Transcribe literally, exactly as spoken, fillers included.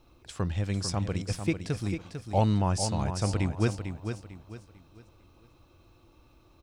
from having from somebody having effectively, effectively on my on side, my somebody side, with, somebody with, with